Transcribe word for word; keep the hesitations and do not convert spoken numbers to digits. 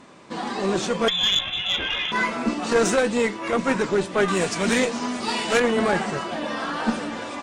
Он еще под... Сейчас задние копыта хочешь поднять. Смотри, смотри внимательно.